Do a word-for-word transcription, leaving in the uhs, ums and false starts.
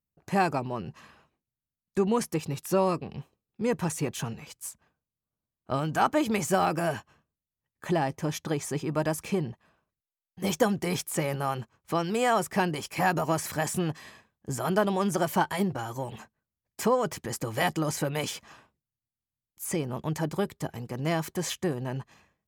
Pergamon, du musst dich nicht sorgen. Mir passiert schon nichts.« »Und ob ich mich sorge?« Kleitos strich sich über das Kinn. »Nicht um dich, Zenon. Von mir aus kann dich Kerberos fressen, sondern um unsere Vereinbarung. Tot bist du wertlos für mich.« Zenon unterdrückte ein genervtes Stöhnen.